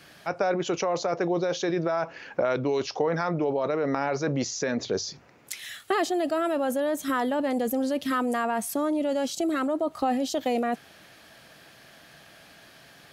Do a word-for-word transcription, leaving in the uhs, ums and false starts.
در بیست و چهار ساعت گذشته دید و دوج کوین هم دوباره به مرز بیست سنت رسید. اصلا نگاه هم به بازار طلا بندازیم، روز کم نوسانی رو داشتیم همراه با کاهش قیمت